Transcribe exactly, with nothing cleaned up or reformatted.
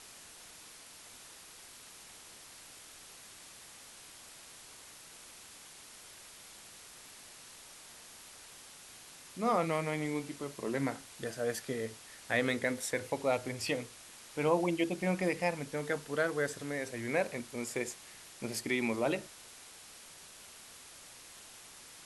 No, no, no hay ningún tipo de problema. Ya sabes que a mí me encanta ser foco de atención. Pero, Owen, yo te tengo que dejar, me tengo que apurar, voy a hacerme desayunar, entonces nos escribimos, ¿vale?